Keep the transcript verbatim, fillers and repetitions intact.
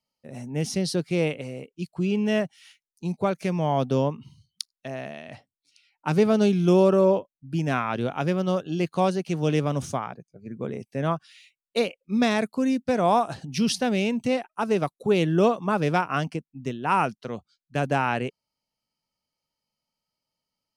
eh, nel senso che eh, i Queen in qualche modo eh, avevano il loro binario, avevano le cose che volevano fare, tra virgolette, no? E Mercury però giustamente aveva quello, ma aveva anche dell'altro da dare.